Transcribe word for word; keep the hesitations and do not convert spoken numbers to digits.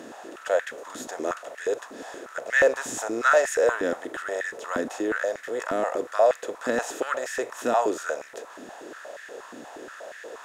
try to boost them up a bit. But man, this is a nice area we created right here, and we are about to pass forty-six thousand.